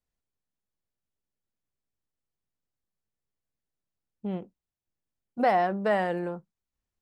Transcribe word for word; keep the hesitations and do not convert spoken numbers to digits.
Mm. Beh, è bello.